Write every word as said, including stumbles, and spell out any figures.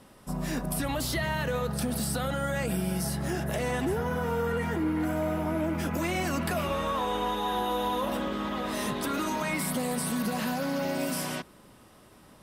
Till my shadow turns to sun rays, and on and on we'll go, through the wastelands, through the highways.